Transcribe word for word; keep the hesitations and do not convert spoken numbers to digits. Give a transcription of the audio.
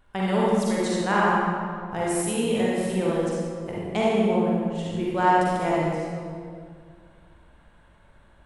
I know it's richer now. I see and feel it, and any woman should be glad to get it.